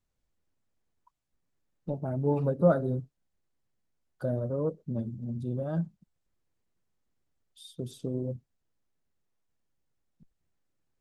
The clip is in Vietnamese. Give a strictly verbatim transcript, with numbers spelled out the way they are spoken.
Một phải mua mấy cái loại gì? Cà rốt này, làm gì nữa? Su su.